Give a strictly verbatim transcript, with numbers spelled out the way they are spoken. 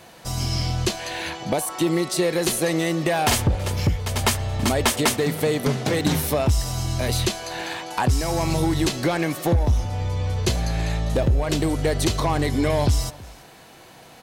Bas give me cheddar singing da. Might give they favor pity fuck. I know I'm who you gunning for. That one dude that you can't ignore.